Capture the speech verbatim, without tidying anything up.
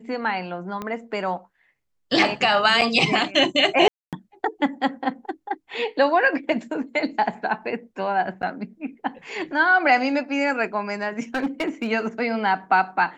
en los nombres, pero La eh, cabaña. donde lo bueno que tú te las sabes todas, amiga. No, hombre, a mí me piden recomendaciones y yo soy una papa.